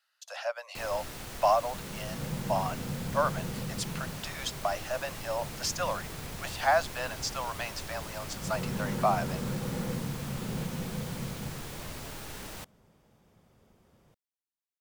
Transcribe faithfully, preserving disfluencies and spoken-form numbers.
to Heaven Hill Bottled in Bond Bourbon. It's produced by Heaven Hill Distillery, which has been and still remains family-owned since nineteen thirty-five. And